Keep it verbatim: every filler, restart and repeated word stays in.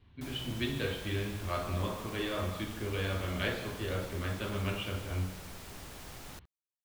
Olympischen Winterspielen traten Nordkorea und Südkorea beim Eishockey als gemeinsame Mannschaft an.